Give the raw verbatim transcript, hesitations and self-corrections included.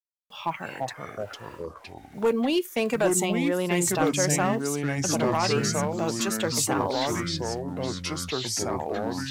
hard. When we think about when saying really nice stuff to ourselves, really nice about our bodies, about just ourselves, about just ourselves.